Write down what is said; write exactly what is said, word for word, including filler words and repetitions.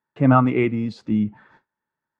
came out in the eighties. The